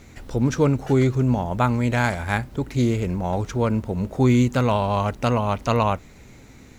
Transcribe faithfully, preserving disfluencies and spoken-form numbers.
ผมชวนคุยคุณหมอบ้างไม่ได้เหรอฮะทุกทีเห็นหมอชวนผมคุยตลอดตลอดตลอด